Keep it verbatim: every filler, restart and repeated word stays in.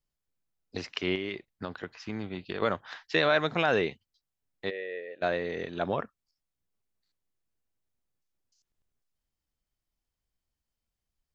Es que no creo que signifique. Bueno, sí, va a irme con la D. Eh, la del amor.